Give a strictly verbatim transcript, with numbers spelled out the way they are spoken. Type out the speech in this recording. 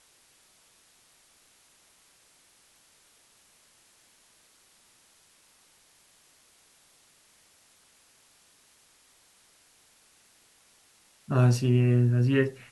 Así es, así es.